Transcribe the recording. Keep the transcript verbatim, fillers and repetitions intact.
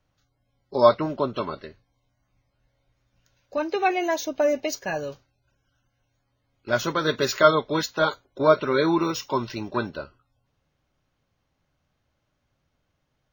o atún con tomate. ¿Cuánto vale la sopa de pescado? La sopa de pescado cuesta cuatro euros con cincuenta.